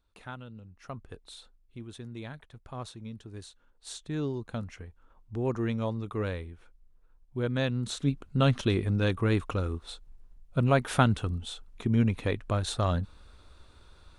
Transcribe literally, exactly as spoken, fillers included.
cannon and trumpets, he was in the act of passing into this still country bordering on the grave, where men sleep nightly in their grave clothes, and like phantoms communicate by sign.